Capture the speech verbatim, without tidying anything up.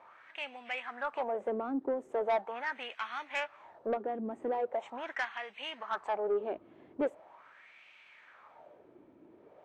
कि मुंबई हमलों के मुल्जिमान को सजा देना भी अहम है, मगर मसला कश्मीर का हल भी बहुत जरूरी है। जिस